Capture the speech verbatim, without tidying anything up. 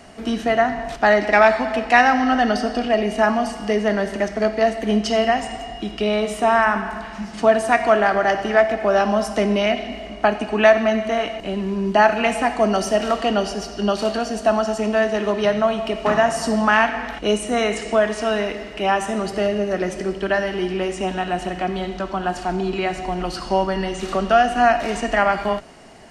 fructífera para el trabajo que cada uno de nosotros realizamos desde nuestras propias trincheras y que esa fuerza colaborativa que podamos tener, particularmente en darles a conocer lo que nos, nosotros estamos haciendo desde el gobierno y que pueda sumar ese esfuerzo de, que hacen ustedes desde la estructura de la iglesia en el acercamiento con las familias, con los jóvenes y con todo esa, ese trabajo